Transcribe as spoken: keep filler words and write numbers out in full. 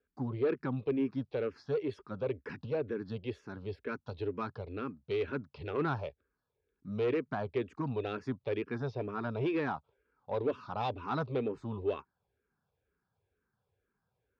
Courier company کی طرف سے اس قدر گھٹیا درجے کی سروس کا تجربہ کرنا بے حد گھناؤنا ہے۔ میرے پیکیج کو مناسب طریقے سے سنبھالا نہیں گیا اور وہ خراب حالت میں موصول ہوا۔